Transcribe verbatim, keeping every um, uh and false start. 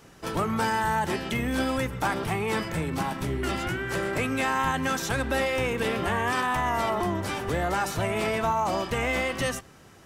What am I to do if I can't pay my dues? Ain't got no sugar baby now. Well, I slave all day just